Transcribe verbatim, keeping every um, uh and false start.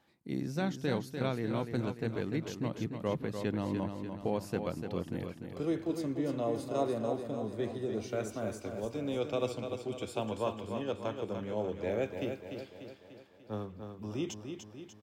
I zašto je Australian Open za tebe lično i profesionalno poseban turnir? Prvi put sam bio na Australian Openu u dve hiljade šesnaeste. godine i od tada sam poslučio samo dva turnira, tako da mi je ovo deveti. Lič,